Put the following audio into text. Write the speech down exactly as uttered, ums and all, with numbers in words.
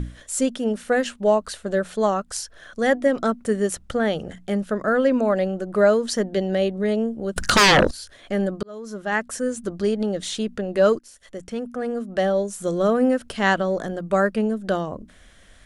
seeking fresh walks for their flocks, led them up to this plain, and from early morning the groves had been made ring with calls, and the blows of axes, the bleating of sheep and goats, the tinkling of bells, the lowing of cattle, and the barking of dogs.